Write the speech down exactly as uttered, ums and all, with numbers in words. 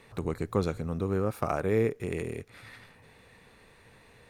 qualche cosa che non doveva fare e